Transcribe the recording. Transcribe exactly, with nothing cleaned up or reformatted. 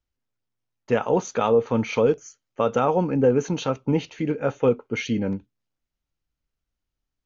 Der Ausgabe von Scholz war darum in der Wissenschaft nicht viel Erfolg beschienen.